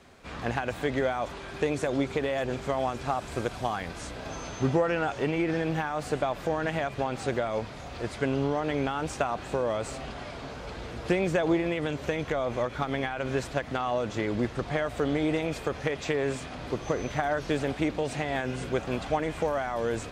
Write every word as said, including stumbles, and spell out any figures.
and how to figure out things that we could add and throw on top for the clients. We brought in an Eden in-house about four and a half months ago. It's been running non-stop for us. Things that we didn't even think of are coming out of this technology. We prepare for meetings, for pitches. We're putting characters in people's hands within twenty-four hours.